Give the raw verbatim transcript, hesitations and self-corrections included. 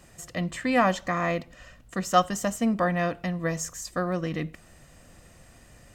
and triage guide for self-assessing burnout and risks for related